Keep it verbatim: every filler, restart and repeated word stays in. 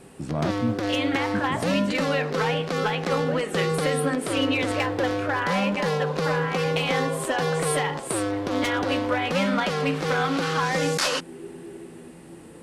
Zlatan. In math class we do it right like a wizard. Sizzling seniors got the pride, got the pride and success. Now we bragging like we from Hardy.